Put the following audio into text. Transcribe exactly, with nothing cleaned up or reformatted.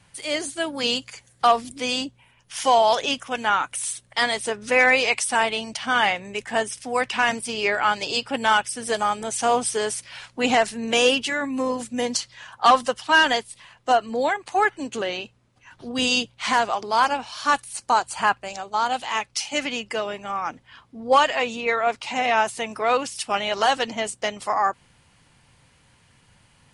is the week of the fall equinox, and it's a very exciting time because four times a year on the equinoxes and on the solstice, we have major movement of the planets, but more importantly, we have a lot of hot spots happening, a lot of activity going on. What a year of chaos and growth twenty eleven has been for our